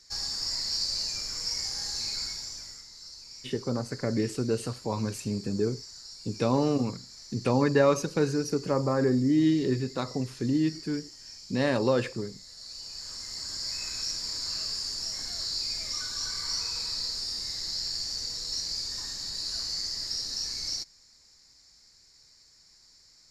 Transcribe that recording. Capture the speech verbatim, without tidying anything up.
Mexer com a nossa cabeça dessa forma, assim, entendeu? Então, então o ideal é você fazer o seu trabalho ali, evitar conflito, né? Lógico,